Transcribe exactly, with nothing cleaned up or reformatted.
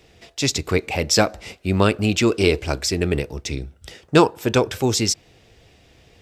Just a quick heads up, you might need your earplugs in a minute or two. Not for Doctor Force's